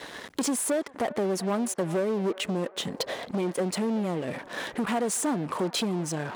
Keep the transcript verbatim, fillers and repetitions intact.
It is said that there was once a very rich merchant named Antoniello, who had a son called Cienzo.